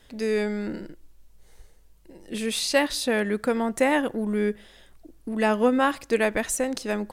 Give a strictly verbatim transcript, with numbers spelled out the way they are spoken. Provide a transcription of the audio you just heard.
de... je cherche le commentaire ou, le... ou la remarque de la personne qui va me